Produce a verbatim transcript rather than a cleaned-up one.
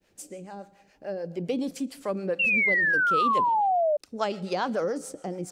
They have uh, the benefit from P D one blockade, while the others, and